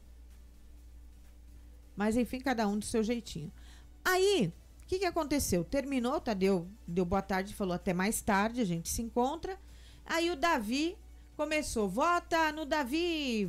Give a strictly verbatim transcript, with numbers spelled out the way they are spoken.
Mas, enfim, cada um do seu jeitinho. Aí, o que, que aconteceu? Terminou, Tadeu deu boa tarde, falou até mais tarde, a gente se encontra. Aí o Davi começou, vota no Davi,